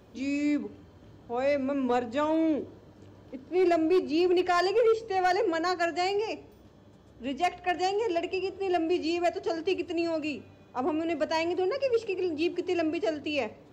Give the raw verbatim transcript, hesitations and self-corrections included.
जीभ, होए मैं मर जाऊं। इतनी लंबी जीभ निकालेगी, रिश्ते वाले मना कर जाएंगे, रिजेक्ट कर जाएंगे। लड़की की इतनी लंबी जीभ है तो चलती कितनी होगी। अब हम उन्हें बताएंगे तो ना कि विश की जीभ कितनी लंबी चलती है।